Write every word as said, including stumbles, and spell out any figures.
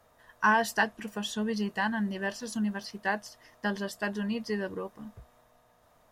Ha estat professor visitant en diverses universitats dels Estats Units i d'Europa.